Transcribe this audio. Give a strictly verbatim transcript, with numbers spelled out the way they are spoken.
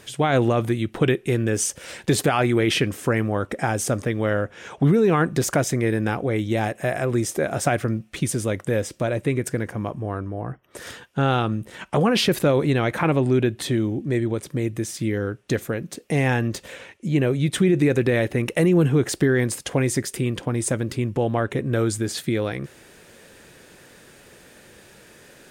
Which is why I love that you put it in this, this valuation framework as something where we really aren't discussing it in that way yet, at least aside from pieces like this, but I think it's going to come up more and more. Um, I want to shift though, you know, I kind of alluded to maybe what's made this year different. And, you know, you tweeted the other day, I think anyone who experienced the twenty sixteen, twenty seventeen bull market knows this feeling.